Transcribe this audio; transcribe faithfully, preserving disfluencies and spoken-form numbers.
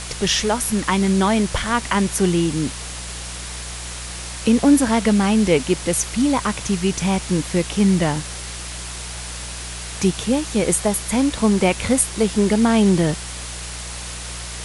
beschlossen, einen neuen Park anzulegen. In unserer Gemeinde gibt es viele Aktivitäten für Kinder. Die Kirche ist das Zentrum der christlichen Gemeinde.